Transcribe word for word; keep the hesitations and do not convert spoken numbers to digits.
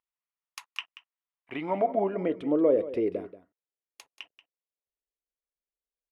Ring'o mobul mit moloyo ateda.